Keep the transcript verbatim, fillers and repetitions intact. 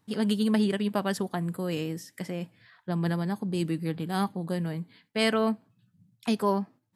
magiging mahirap yung papasukan ko eh. Kasi, alam mo naman ako, baby girl nila ako, ganun. Pero, ay ko,